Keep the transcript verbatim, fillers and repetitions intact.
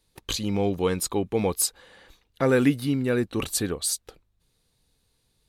přímou vojenskou pomoc, ale lidí měli Turci dost.